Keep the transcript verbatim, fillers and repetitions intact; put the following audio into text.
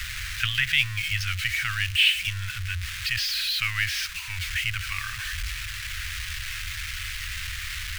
The living is a vicarage in the diocese of Peterborough.